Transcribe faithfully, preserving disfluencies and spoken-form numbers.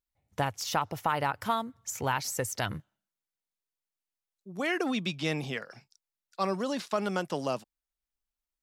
That's shopify.com slash system. Where do we begin here? On a really fundamental level,